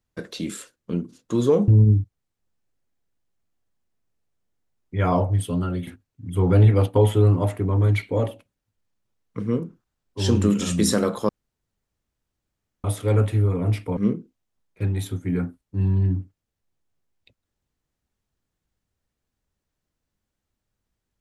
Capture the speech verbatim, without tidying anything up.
aktiv. Und du so? Hm, Ja, auch nicht sonderlich. So, wenn ich was poste, dann oft über meinen Sport. Mhm. Stimmt, du, Und du spielst ja ähm, Lacrosse. das relative Randsport Mhm. kennen nicht so viele. Hm,